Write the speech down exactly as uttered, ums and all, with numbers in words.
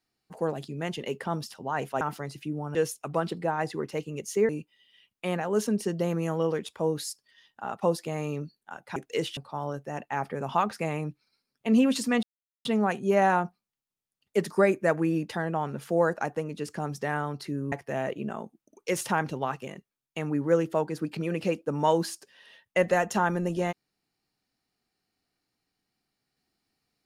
of course, like you mentioned, it comes to life. Like conference, if you want just a bunch of guys who are taking it seriously. And I listened to Damian Lillard's post uh, post game, uh, ish call it that, after the Hawks game, and he was just mentioning like, yeah, it's great that we turned on the fourth. I think it just comes down to the fact that, you know, it's time to lock in, and we really focus. We communicate the most at that time in the game.